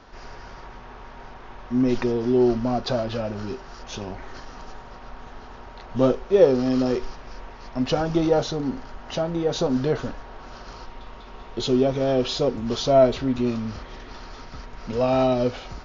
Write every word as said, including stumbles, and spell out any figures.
make a little montage out of it. So, but yeah, man, like I'm trying to get y'all some, trying to get y'all something different, so y'all can have something besides freaking live